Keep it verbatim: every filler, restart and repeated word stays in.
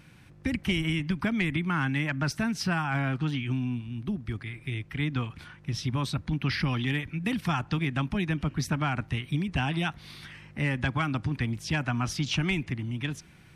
Perché dunque a me rimane abbastanza eh, così un dubbio che, che credo che si possa appunto sciogliere del fatto che da un po' di tempo a questa parte in Italia, eh, da quando appunto è iniziata massicciamente l'immigrazione